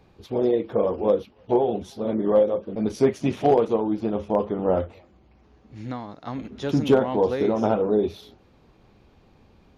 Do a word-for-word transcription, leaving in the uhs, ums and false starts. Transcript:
The twenty-eight car was, boom, slammed me right up. And the sixty-four is always in a fucking wreck. No, I'm just Two in the wrong place. They don't know how to race.